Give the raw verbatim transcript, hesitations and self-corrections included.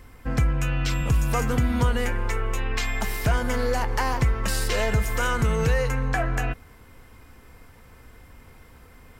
Fuck the money, I found a lie, I said I found a way.